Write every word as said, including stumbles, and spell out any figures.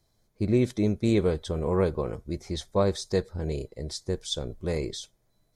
He lived in Beaverton, Oregon with his wife Stephanie and stepson Blaze.